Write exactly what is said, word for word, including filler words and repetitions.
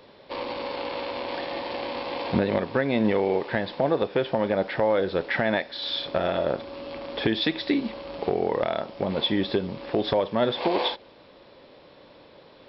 And then you want to bring in your transponder. The first one we're going to try is a Tranax uh, two sixty, or uh, one that's used in full-size motorsports.